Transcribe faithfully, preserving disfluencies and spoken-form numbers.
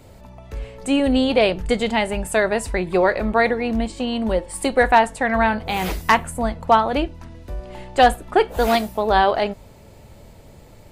Do you need a digitizing service for your embroidery machine with super fast turnaround and excellent quality? Just click the link below and